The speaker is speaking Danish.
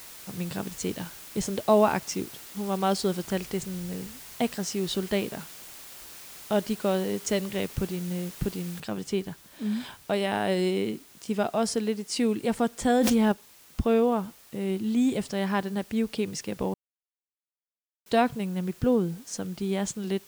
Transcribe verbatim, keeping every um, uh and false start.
om mine graviditeter. Det er sådan overaktivt. Hun var meget sød og fortalte, det er sådan øh, aggressive soldater. Og de går øh, til angreb på dine øh, på dine graviditeter. Mm. Og jeg, øh, de var også lidt i tvivl. Jeg får taget de her prøver øh, lige efter jeg har den her biokemiske abort. Størkningen af mit blod, som de er sådan lidt